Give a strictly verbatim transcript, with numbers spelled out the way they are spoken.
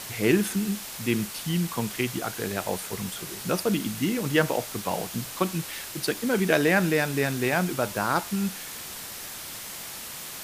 helfen, dem Team konkret die aktuelle Herausforderung zu lösen. Das war die Idee und die haben wir auch gebaut. Und konnten sozusagen immer wieder lernen, lernen, lernen, lernen über Daten,